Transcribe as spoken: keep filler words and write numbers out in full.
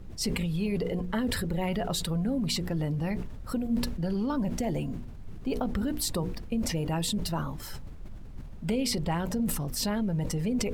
Ze creëerde een uitgebreide astronomische kalender, genoemd de Lange Telling, die abrupt stopt in tweeduizend twaalf. Deze datum valt samen met de winter